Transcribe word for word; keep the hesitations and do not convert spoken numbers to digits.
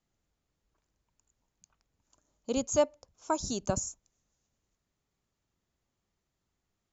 рецепт фахитос